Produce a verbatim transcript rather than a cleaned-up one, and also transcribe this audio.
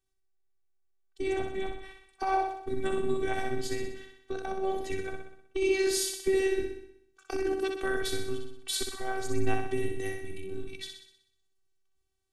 Yeah, yeah, I know that I'm saying, but I won't do that. He has been another person who's surprisingly not been in that many movies.